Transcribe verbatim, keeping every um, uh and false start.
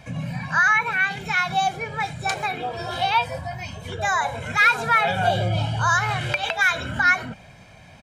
और हम जा रहे हैं अभी मज्जा करने के लिए इधर राजवाड़े पे और हमने गाड़ी पार्क